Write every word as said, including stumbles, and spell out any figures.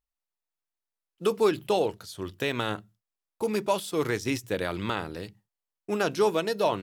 Dopo il talk sul tema "Come posso resistere al male?", una giovane donna